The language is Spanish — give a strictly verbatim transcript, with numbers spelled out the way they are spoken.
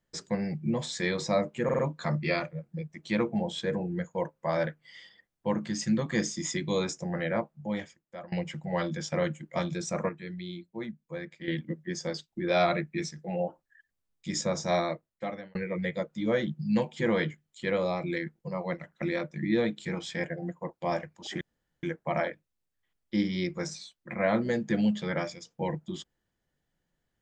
pues, con, no sé, o sea, quiero cambiar realmente, quiero como ser un mejor padre, porque siento que si sigo de esta manera voy a afectar mucho como al desarrollo, al desarrollo de mi hijo y puede que lo empiece a descuidar, empiece como quizás a actuar de manera negativa y no quiero ello, quiero darle una buena calidad de vida y quiero ser el mejor padre posible para él. Y pues realmente muchas gracias por tus